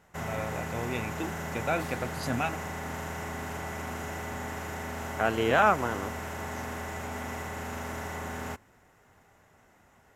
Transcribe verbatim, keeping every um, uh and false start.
La verdad, todo bien. ¿Y tú? ¿Qué tal? ¿Qué tal tu semana? Calidad, mano.